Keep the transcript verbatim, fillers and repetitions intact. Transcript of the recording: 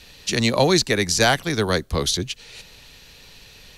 And you always get exactly the right postage.